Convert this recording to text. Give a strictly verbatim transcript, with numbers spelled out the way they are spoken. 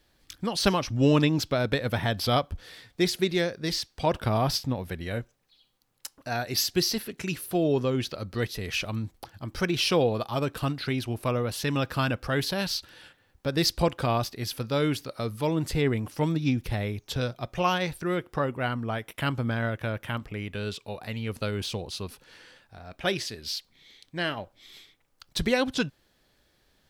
Not so much warnings, but a bit of a heads up. This video, this podcast, not a video, uh, is specifically for those that are British. I'm, I'm pretty sure that other countries will follow a similar kind of process, but this podcast is for those that are volunteering from the U K to apply through a program like Camp America, Camp Leaders, or any of those sorts of uh, places. Now, to be able to